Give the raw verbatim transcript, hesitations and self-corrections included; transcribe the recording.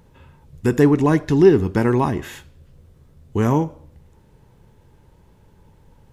that they would like to live a better life. Well,